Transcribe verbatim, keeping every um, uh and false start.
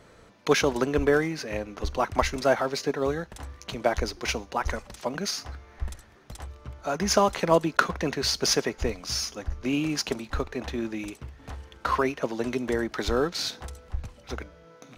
bushel of lingonberries and those black mushrooms I harvested earlier came back as a bushel of black fungus. Uh, these all can all be cooked into specific things. Like these can be cooked into the crate of lingonberry preserves. There's like a